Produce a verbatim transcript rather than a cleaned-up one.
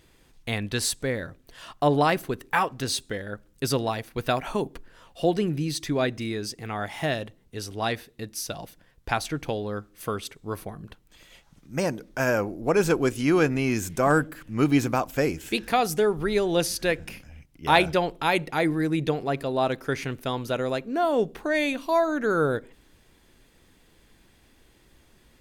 and despair. A life without despair is a life without hope. Holding these two ideas in our head is life itself. Pastor Toller, First Reformed. Man, uh, what is it with you and these dark movies about faith? Because they're realistic. Yeah. I don't. I I really don't like a lot of Christian films that are like, no, pray harder.